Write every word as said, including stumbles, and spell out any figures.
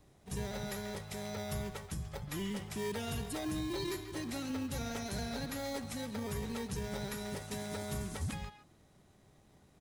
गीत राजनीत गंगा रोज भइल जाता।